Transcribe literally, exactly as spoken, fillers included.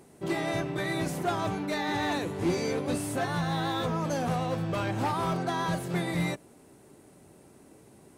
Keep me strong and hear the sound of my heart that's beating.